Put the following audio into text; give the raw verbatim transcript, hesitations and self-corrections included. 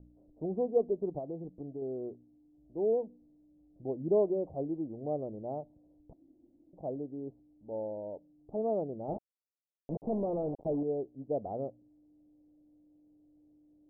중소기업 대출을 받으실 분들도 뭐 일억에 관리비 육만 원이나 관리비 뭐 팔만 원이나 이천만 원 사이에 이자 만 원